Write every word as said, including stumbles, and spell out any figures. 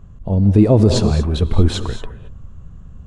On the other side was a postscript.